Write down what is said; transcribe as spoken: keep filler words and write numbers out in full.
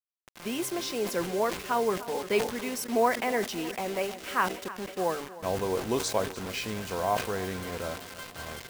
These machines are more powerful, they produce more energy, and they have to perform. Although it looks like the machines are operating at a uh,